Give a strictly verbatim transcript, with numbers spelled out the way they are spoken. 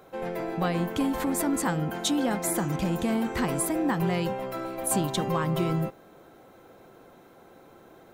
為肌膚深層注入神奇嘅提升能力，持續還原。